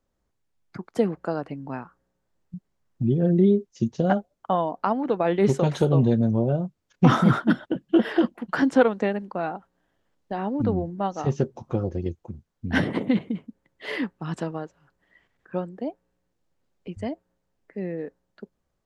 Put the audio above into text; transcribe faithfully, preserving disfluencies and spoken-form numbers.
독재 국가가 된 거야. 리얼리? 진짜? 어, 아무도 말릴 수 북한처럼 없어. 되는 거야? 북한처럼 되는 거야. 근데 아무도 못 음, 막아. 세습 국가가 되겠군. 음, 맞아, 맞아. 그런데 이제 그 독,